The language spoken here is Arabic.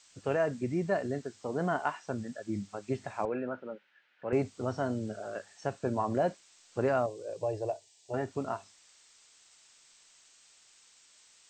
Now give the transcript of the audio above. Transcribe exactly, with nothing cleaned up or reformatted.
الطريقة الجديدة اللي أنت تستخدمها أحسن من القديم، ما تجيش تحول لي مثلًا طريقة مثلًا آآ حساب في المعاملات طريقة بايظة، لأ، طريقة تكون أحسن.